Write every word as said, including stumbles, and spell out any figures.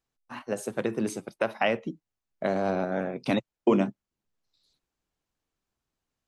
احلى السفريات اللي سافرتها في حياتي آه كانت الجونه.